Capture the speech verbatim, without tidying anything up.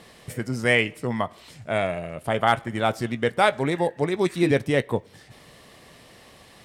se tu sei, insomma, eh, fai parte di Lazio e Libertà, volevo, volevo chiederti, ecco,